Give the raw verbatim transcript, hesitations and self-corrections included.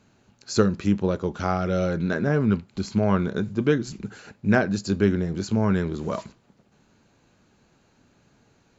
certain people like Okada, and not, not even the, the smaller, the big, not just the bigger names, the smaller names as well.